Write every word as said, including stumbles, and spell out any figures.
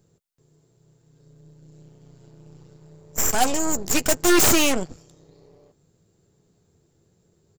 салют дико тусим